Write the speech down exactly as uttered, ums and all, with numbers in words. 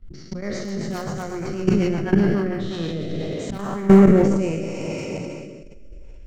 where cells are receiving undifferentiated cell removal states.